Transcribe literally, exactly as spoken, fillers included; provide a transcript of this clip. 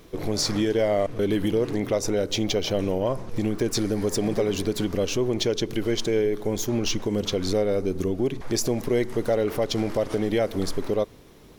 Consilierea elevilor din clasele a cincea și a noua din unitățile de învățământ ale județului Brașov în ceea ce privește consumul și comercializarea de droguri. Este un proiect pe care îl facem în parteneriat cu Inspectoratul